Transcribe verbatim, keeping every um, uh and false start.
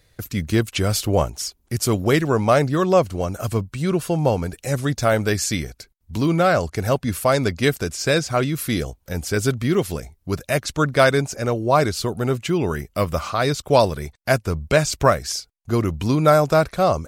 If you give just once, it's a way to remind your loved one of a beautiful moment every time they see it. Blue Nile can help you find the gift that says how you feel and says it beautifully, with expert guidance and a wide assortment of jewelry of the highest quality at the best price. Go to Blue Nile dot com